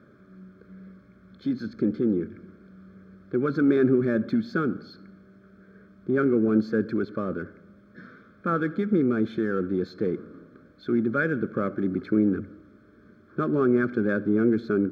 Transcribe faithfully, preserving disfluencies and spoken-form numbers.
Jesus continued, "There was a man who had two sons. The younger one said to his father, 'Father, give me my share of the estate.' So he divided the property between them. Not long after that, the younger son